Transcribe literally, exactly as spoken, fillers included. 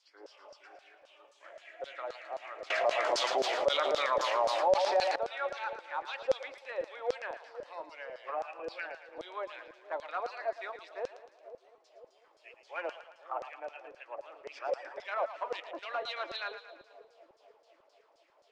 José Antonio Camacho, ¿viste? Muy buenas. Hombre, muy buenas, muy buenas. ¿Te acordabas de la canción, viste? Bueno, ahora que me haces de acordar, sí, claro. Claro, hombre, no la llevas en la...